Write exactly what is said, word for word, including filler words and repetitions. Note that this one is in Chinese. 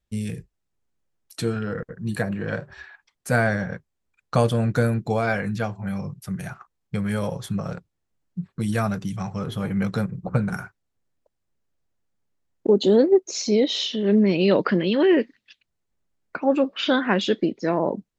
就是你感觉在高中跟国外人交朋友怎么样？有没有什么不一样的地方，或者说有没有更困难？我觉得其实没有，可能因为高中生还是比较